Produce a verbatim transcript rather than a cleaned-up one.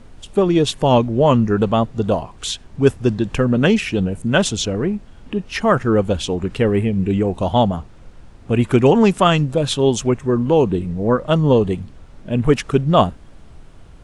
Phileas Fogg wandered about the docks, with the determination, if necessary, to charter a vessel to carry him to Yokohama. But he could only find vessels which were loading or unloading, and which could not